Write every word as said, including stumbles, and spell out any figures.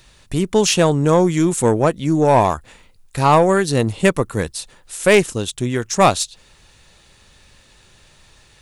People shall know you for what you are, cowards and hypocrites, faithless to your trust.